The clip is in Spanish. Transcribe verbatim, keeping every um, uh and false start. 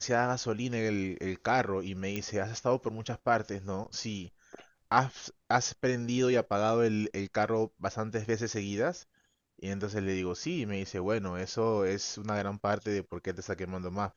demasiada gasolina en el, el carro y me dice, has estado por muchas partes, ¿no? Sí. ¿Has, has prendido y apagado el, el carro bastantes veces seguidas? Y entonces le digo, sí, y me dice, bueno, eso es una gran parte de por qué te está quemando más.